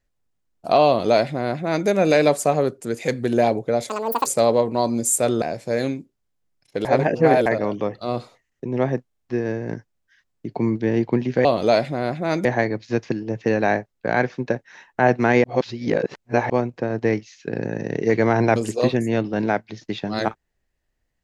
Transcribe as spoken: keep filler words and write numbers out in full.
اه لا، احنا احنا عندنا العيلة بصراحة بت... بتحب اللعب وكده، عشان لما نسافر سوا بقى بنقعد نتسلق، فاهم؟ في الحاجات أنا شايف العيلة. حاجة والله، اه. إن الواحد آه، يكون بيكون ليه في اه لا، احنا احنا عندنا. أي حاجة، بالذات في ال- في الألعاب. عارف أنت قاعد معايا بحط سلاح، أنت دايس آه، يا جماعة نلعب بلاي ستيشن، بالظبط. يلا نلعب بلاي ستيشن. معاك.